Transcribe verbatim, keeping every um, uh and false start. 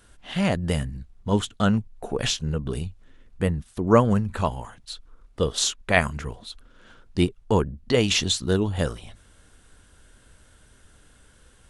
had then most unquestionably been throwing cards. The scoundrels! The audacious little hellion!